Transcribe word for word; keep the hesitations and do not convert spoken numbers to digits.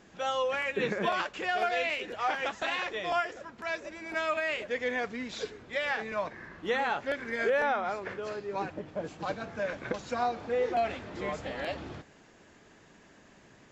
Bell awareness. Fuck Hillary! Zach Morris for president in oh eight. They can have these. Yeah. You know. Yeah. Yeah. These. I don't know idea. I got the what's out. Voting Tuesday, right?